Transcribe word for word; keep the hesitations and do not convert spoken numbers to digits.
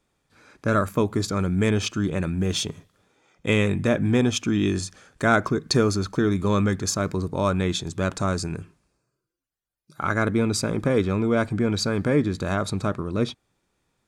that are focused on a ministry and a mission. And that ministry is, God cl- tells us clearly, go and make disciples of all nations, baptizing them. I got to be on the same page. The only way I can be on the same page is to have some type of relation.